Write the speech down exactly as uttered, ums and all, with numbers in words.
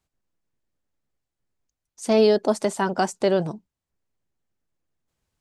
声優として参加してるの？